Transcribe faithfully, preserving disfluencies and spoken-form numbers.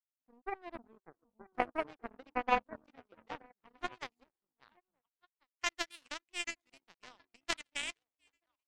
동선으로 물고 전선이 건드리거나 번지를 내면 감전이 날 수 있습니다. 한전이 이런 피해를 줄인다며 민간업체에